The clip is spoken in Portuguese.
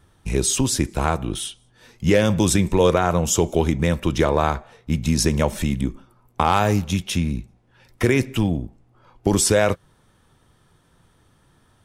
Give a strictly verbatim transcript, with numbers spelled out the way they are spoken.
ressuscitados. E ambos imploraram socorrimento de Alá e dizem ao filho: ai de ti, crê tu, por certo